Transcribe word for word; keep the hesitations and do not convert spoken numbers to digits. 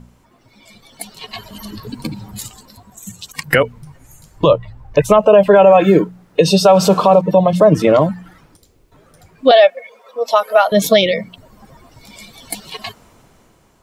Go. Look, it's not that I forgot about you. It's just I was so caught up with all my friends, you know? Whatever. We'll talk about this later.